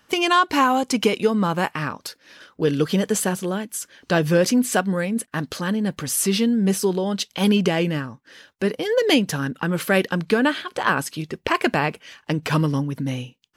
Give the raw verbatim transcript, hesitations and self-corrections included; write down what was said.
Everything in our power to get your mother out. We're looking at the satellites, diverting submarines, and planning a precision missile launch any day now. But in the meantime, I'm afraid I'm going to have to ask you to pack a bag and come along with me.